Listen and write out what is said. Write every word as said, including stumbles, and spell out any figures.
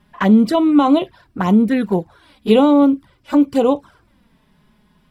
안전망을 만들고 이런 형태로